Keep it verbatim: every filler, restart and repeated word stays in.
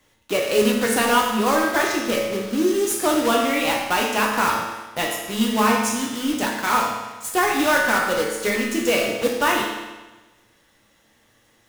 Get eighty percent off your impression kit and use code WONDERY at Byte dot com. That's B Y T E dot com. Start your confidence journey today with Byte.